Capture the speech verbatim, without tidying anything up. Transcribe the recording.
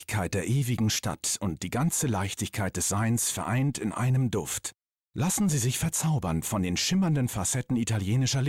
der ewigen Stadt und die ganze Leichtigkeit des Seins vereint in einem Duft. Lassen Sie sich verzaubern von den schimmernden Facetten italienischer